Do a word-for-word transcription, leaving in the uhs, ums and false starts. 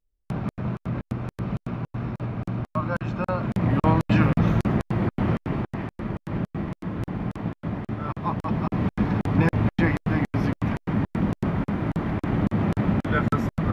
Bagajda yolcu. Net bir şekilde gözüktü. Plakasında.